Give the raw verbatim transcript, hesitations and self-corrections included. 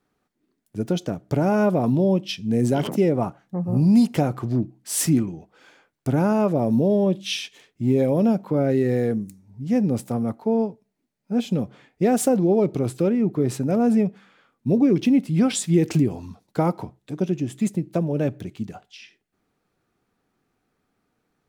Zato što prava moć ne zahtijeva nikakvu silu. Prava moć je ona koja je jednostavna. Ko, znači no, ja sad u ovoj prostoriji u kojoj se nalazim mogu je učiniti još svjetlijom. Kako? Tako što ću stisniti tamo onaj prekidač.